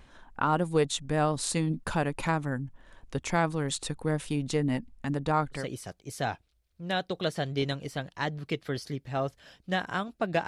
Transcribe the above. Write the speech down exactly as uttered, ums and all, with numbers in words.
out of which Bell soon cut a cavern. The travelers took refuge in it, and the doctor... Sa isa't isa. Natuklasan din ng isang advocate for sleep health na ang pag